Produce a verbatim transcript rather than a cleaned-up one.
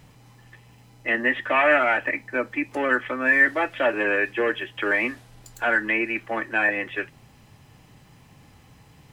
In this car, I think uh, people are familiar about side of the George's terrain, one eighty point nine inches.